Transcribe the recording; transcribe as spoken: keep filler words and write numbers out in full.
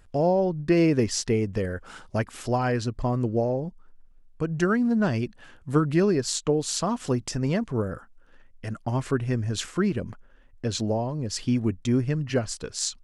All day they stayed there, like flies upon the wall. But during the night Virgilius stole softly to the emperor, and offered him his freedom, as long as he would do him justice.